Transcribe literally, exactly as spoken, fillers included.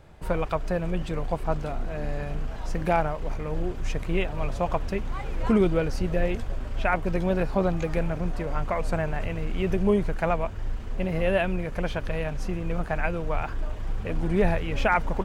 فلا قبتنا مجرو قف هذا سجارة وحلو شكية أما لا سوق قبتي كل جد ولا سيداي شعب كدقمة خدنا دقنا رنتي وعن قعد سنة إني يدقموي ككلبة إني هذا أمني كلا شقيان سيدي اللي ما كان عدو جريها هي شعب